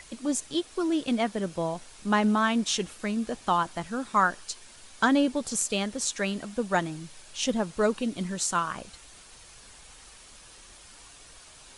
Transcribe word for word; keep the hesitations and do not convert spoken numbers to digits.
It was equally inevitable my mind should frame the thought that her heart, unable to stand the strain of the running, should have broken in her side.